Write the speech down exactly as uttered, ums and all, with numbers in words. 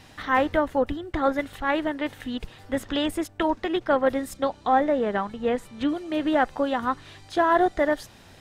height of fourteen thousand five hundred feet. This place is totally covered in snow all the year round. Yes, जून में भी आपको यहाँ चारों तरफ